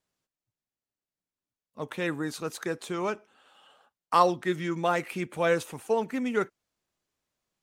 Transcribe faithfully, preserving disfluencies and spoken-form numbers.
Okay, Reese, let's get to it. I'll give you my key players for Fulham. Give me your